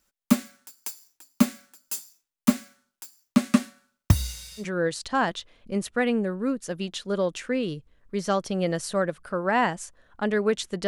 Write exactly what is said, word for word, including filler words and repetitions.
Conjurer's touch in spreading the roots of each little tree, resulting in a sort of caress under which the